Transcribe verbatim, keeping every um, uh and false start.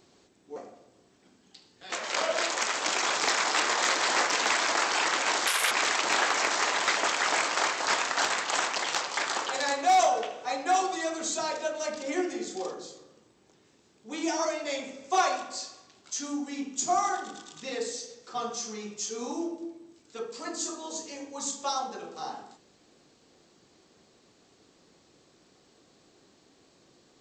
Well. And I know, I know the other side doesn't like to hear these words. We are in a fight to return this country to the principles it was founded upon.